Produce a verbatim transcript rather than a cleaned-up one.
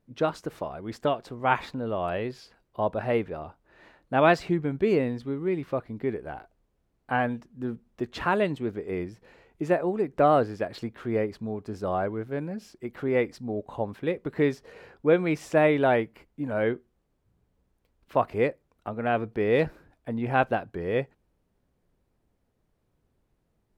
justify, we start to rationalize our behavior. Now, as human beings, we're really fucking good at that. And the the challenge with it is, is that all it does is actually creates more desire within us. It creates more conflict, because when we say, like, you know, fuck it, I'm going to have a beer, and you have that beer,